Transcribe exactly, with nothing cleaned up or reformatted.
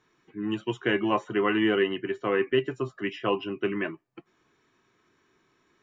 Не спуская глаз с револьвера и не переставая пятиться, вскричал джентльмен.